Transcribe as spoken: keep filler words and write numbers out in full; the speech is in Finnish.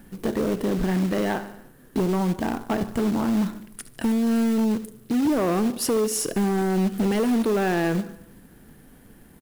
tarjoita ja brändejä, joilla on tämä ajattelumaailma? Ähm, joo, siis ähm, meillähän tulee